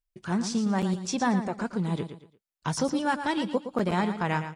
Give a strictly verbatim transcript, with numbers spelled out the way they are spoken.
関心は一番高くなる。遊びはかりごっこであるから、